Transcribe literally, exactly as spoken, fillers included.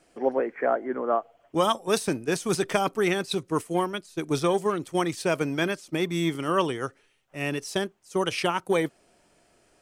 Lovely to chat, you know that. Well, listen, this was a comprehensive performance. It was over in twenty-seven minutes, maybe even earlier, and it sent sort of shockwave